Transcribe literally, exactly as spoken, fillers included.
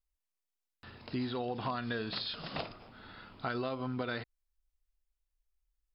These old Hondas, I love them, but I